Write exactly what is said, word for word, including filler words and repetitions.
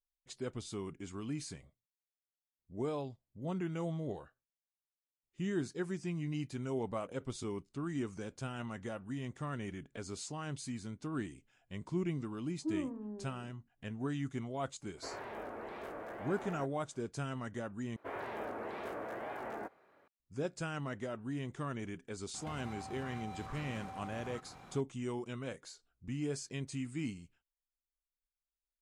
next episode is releasing. Well, wonder no more. Here's everything you need to know about episode three of That Time I Got Reincarnated as a Slime Season three, including the release date, time, and where you can watch this. Where can I watch That Time I Got Reincarnated? That Time I Got Reincarnated as a Slime is airing in Japan on A D X, Tokyo M X, B S N T V,